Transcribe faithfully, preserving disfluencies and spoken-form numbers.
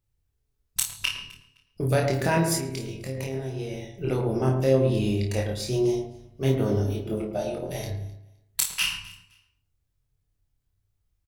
Vatican City kekén aye lobo ma pe oyie keto cinge me donyo i dul pa U N